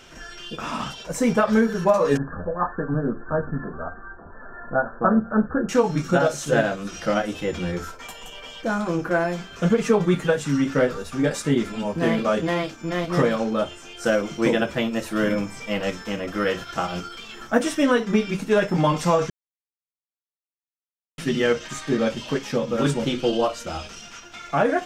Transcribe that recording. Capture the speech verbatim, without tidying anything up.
See, that move as well is a classic move. I can do that. That's I'm, I'm pretty sure we could That's actually... um, Karate Kid move. Don't cry. I'm pretty sure we could actually recreate this. We get Steve and we'll do like no, no, no. Crayola. So we're oh. going to paint this room in a in a grid pattern. I just mean like we, we could do like a montage video, just do like a quick shot. Would people watch that? I reckon.